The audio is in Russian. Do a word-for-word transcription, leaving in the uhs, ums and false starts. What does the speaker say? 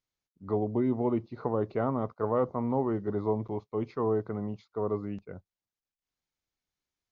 Голубые воды Тихого океана открывают нам новые горизонты устойчивого экономического развития.